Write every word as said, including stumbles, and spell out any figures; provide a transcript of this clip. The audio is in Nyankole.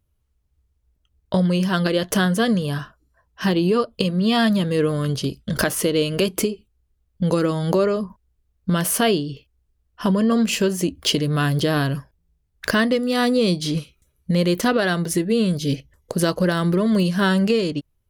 Omwihanga rya Tanzania hariyo emyanya mirungi nka Serengeti, Ngorongoro, Masai hamwe n'omushozi Kilimanjaro. Kandi emyanya egi nereeta abarambuzi bingi kuza kurambura omwihanga eri